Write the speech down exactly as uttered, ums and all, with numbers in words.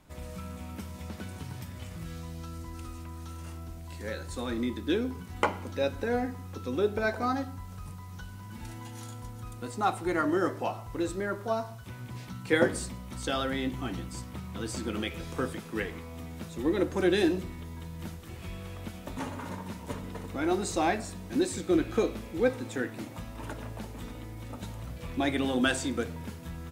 Okay, that's all you need to do. Put that there, put the lid back on it. Let's not forget our mirepoix. What is mirepoix? Carrots, celery, and onions. Now this is going to make the perfect gravy. So we're going to put it in right on the sides, and this is going to cook with the turkey. Might get a little messy, but